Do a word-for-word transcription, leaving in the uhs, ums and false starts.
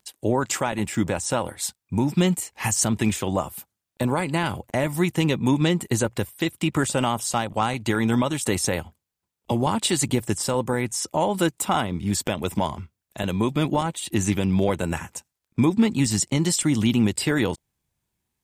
or tried and true bestsellers, Movement has something she'll love. And right now, everything at Movement is up to fifty percent off site-wide during their Mother's Day sale. A watch is a gift that celebrates all the time you spent with Mom. And a Movement watch is even more than that. Movement uses industry-leading materials